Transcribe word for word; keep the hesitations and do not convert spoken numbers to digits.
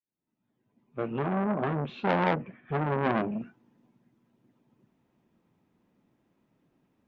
But now I'm sad and alone.